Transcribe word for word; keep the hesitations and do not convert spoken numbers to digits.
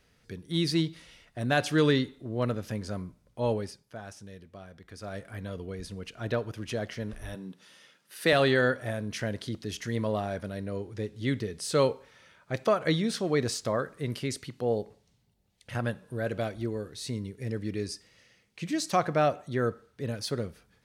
been easy. And that's really one of the things I'm always fascinated by, because I, I know the ways in which I dealt with rejection and failure and trying to keep this dream alive. And I know that you did. So I thought a useful way to start, in case people haven't read about you or seen you interviewed, is could you just talk about your, you know, sort of